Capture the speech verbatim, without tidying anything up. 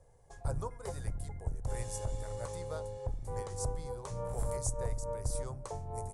A nombre del equipo de Prensa Alternativa, me despido con esta expresión en